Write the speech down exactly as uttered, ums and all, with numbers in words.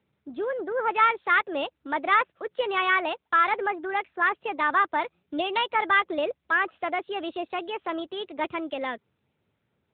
जून दू हजार सात में मद्रास उच्च न्यायालय पारद मजदूरक स्वास्थ्य दावा पर निर्णय करबाक लेल पाँच सदस्यीय विशेषज्ञ समितिक गठन केलक।